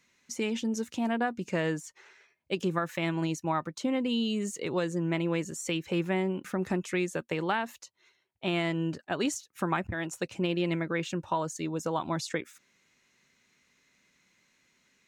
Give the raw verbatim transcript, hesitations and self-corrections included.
Associations of Canada because it gave our families more opportunities. It was in many ways a safe haven from countries that they left. And at least for my parents, the Canadian immigration policy was a lot more straightforward.